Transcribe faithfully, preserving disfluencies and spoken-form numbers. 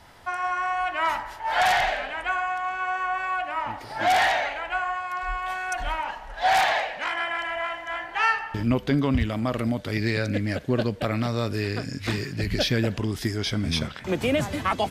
No tengo ni la más remota idea, ni me acuerdo para nada de, de, de que se haya producido ese mensaje. ¿Me tienes a